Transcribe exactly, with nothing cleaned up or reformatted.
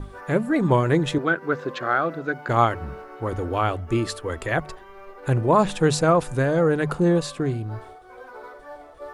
Every morning she went with the child to the garden where the wild beasts were kept, and washed herself there in a clear stream.